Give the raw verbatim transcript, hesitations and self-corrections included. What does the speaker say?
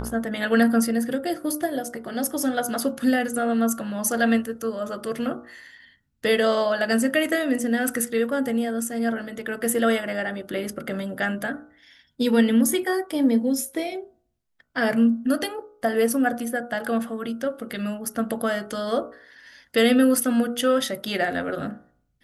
O sea, también algunas canciones, creo que justo las que conozco son las más populares, nada más como Solamente tú o Saturno. Pero la canción que ahorita me mencionabas que escribió cuando tenía doce años, realmente creo que sí la voy a agregar a mi playlist porque me encanta. Y bueno, y música que me guste. A ver, no tengo tal vez un artista tal como favorito porque me gusta un poco de todo, pero a mí me gusta mucho Shakira, la verdad.